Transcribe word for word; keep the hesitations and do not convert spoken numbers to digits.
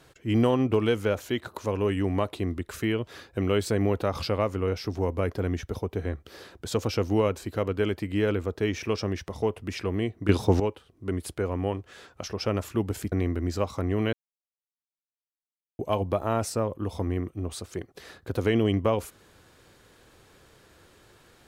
ינון, דולב ואפיק כבר לא יהיו מקים בכפיר, הם לא יסיימו את ההכשרה ולא ישובו הביתה למשפחותיהם. בסוף השבוע הדפיקה בדלת הגיעה לבתי שלוש המשפחות בשלומי, ברחובות, במצפה רמון. השלושה נפלו בפיתנים במזרח ח'אן יונס, ו-ארבעה עשר לוחמים נוספים. כתבנו ענבר